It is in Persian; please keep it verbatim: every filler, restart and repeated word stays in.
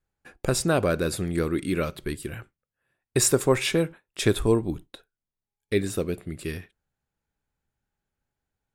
پس نباید از اون یارو ایراد بگیرم. استفوردشیر چطور بود؟ الیزابت میگه